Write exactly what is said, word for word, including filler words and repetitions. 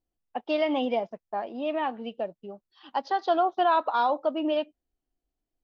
अकेले नहीं रह सकता, ये मैं अग्री करती हूँ। अच्छा चलो फिर आप आओ कभी मेरे